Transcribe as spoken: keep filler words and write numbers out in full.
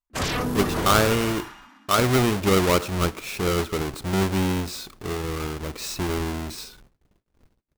which I I really enjoy watching like shows, whether it's movies or like series.